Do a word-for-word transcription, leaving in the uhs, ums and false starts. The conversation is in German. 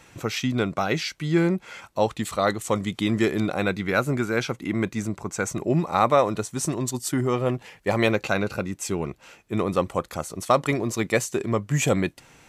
verschiedenen Beispielen, auch die Frage von, wie gehen wir in einer diversen Gesellschaft eben mit diesen Prozessen um, aber, und das wissen unsere Zuhörerinnen, wir haben ja eine kleine Tradition in unserem Podcast, und zwar bringen unsere Gäste immer Bücher mit,